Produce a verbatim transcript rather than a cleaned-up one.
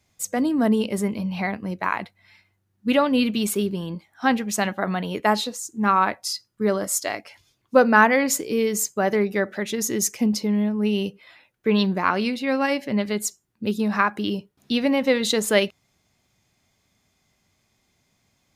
spending money isn't inherently bad. We don't need to be saving one hundred percent of our money. That's just not realistic. What matters is whether your purchase is continually bringing value to your life and if it's making you happy. Even if it was just like